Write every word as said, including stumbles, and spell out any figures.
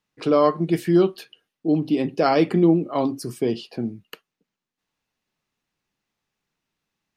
Klagen geführt, um die Enteignung anzufechten.